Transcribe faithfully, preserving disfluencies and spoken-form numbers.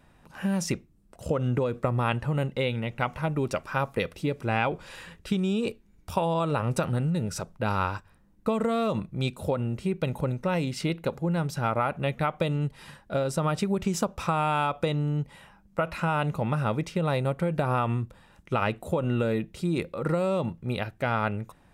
ห้าสิบคนโดยประมาณเท่านั้นเองนะครับถ้าดูจากภาพเปรียบเทียบแล้วทีนี้พอหลังจากนั้นหนึ่งสัปดาห์ก็เริ่มมีคนที่เป็นคนใกล้ชิดกับผู้นำสหรัฐนะครับเป็นสมาชิกวุฒิสภาเป็นประธานของมหาวิทยาลัยนอตเทอร์ดามหลายคนเลยที่เริ่มมีอาการ